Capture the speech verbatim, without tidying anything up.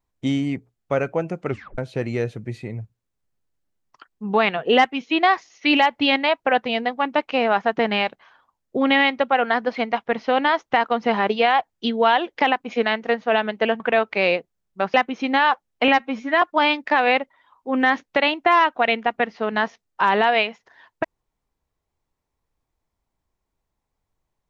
¿Y para cuántas personas sería esa piscina? Bueno, la piscina sí la tiene, pero teniendo en cuenta que vas a tener un evento para unas doscientas personas, te aconsejaría igual que a la piscina entren solamente los, no creo que dos. La piscina, en la piscina pueden caber unas treinta a cuarenta personas a la vez.